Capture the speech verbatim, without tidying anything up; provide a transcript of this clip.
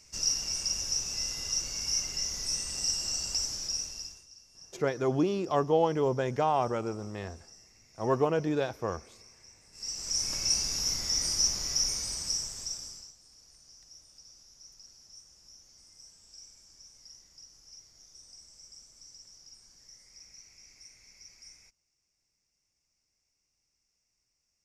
That we are going to obey God rather than men. And we're going to do that first.